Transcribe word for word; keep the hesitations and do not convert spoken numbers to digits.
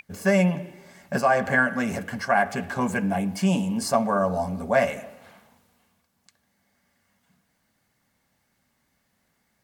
thing, as I apparently had contracted COVID nineteen somewhere along the way.